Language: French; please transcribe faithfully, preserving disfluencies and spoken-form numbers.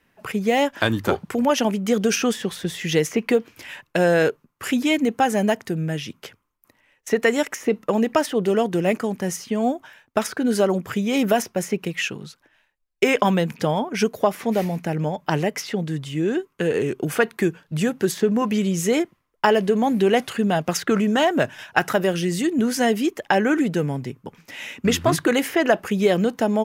Prière, Anita. Pour, pour moi, j'ai envie de dire deux choses sur ce sujet. C'est que euh, prier n'est pas un acte magique. C'est-à-dire qu'on n'est pas sur de l'ordre de l'incantation. Parce que nous allons prier, il va se passer quelque chose. Et en même temps, je crois fondamentalement à l'action de Dieu, euh, au fait que Dieu peut se mobiliser à la demande de l'être humain, parce que lui-même, à travers Jésus, nous invite à le lui demander. Bon. Mais mmh. je pense que l'effet de la prière, notamment